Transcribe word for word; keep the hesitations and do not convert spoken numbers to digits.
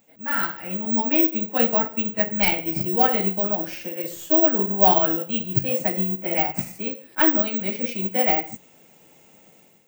ma in un momento in cui ai corpi intermedi si vuole riconoscere solo un ruolo di difesa di interessi, a noi invece ci interessa